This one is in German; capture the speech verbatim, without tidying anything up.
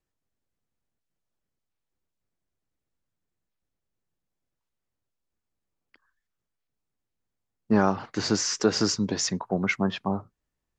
Ja, das ist, das ist ein bisschen komisch manchmal.